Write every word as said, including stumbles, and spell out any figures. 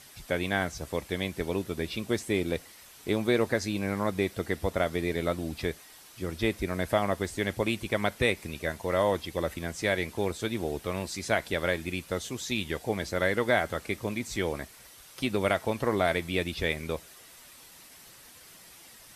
cittadinanza fortemente voluto dai cinque Stelle è un vero casino e non ho detto che potrà vedere la luce. Giorgetti non ne fa una questione politica ma tecnica. Ancora oggi, con la finanziaria in corso di voto, non si sa chi avrà il diritto al sussidio, come sarà erogato, a che condizione, chi dovrà controllare e via dicendo.